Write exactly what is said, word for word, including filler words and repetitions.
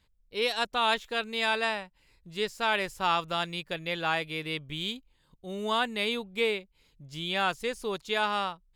एह् हताश करने आह्‌ला ऐ जे साढ़े सावधानी कन्नै लाए गेदे बीऽ उ'आं नेईं उग्गे जि'यां असें सोचेआ हा।